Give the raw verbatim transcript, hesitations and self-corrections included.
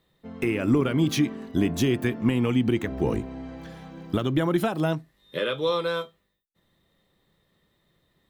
E allora, amici, leggete meno libri che puoi. La dobbiamo rifarla? Era buona!